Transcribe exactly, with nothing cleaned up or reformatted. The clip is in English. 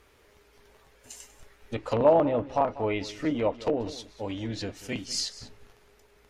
The Colonial Parkway is free of tolls or user fees.